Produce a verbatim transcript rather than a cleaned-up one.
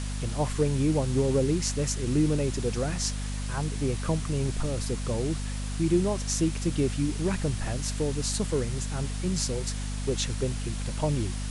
in offering you on your release this illuminated address and the accompanying purse of gold, we do not seek to give you recompense for the sufferings and insults which have been heaped upon you.